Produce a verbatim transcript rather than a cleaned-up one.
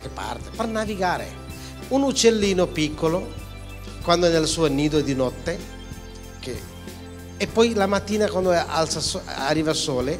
che parte per navigare. Un uccellino piccolo, quando è nel suo nido di notte, che, e poi la mattina quando alza, arriva il sole,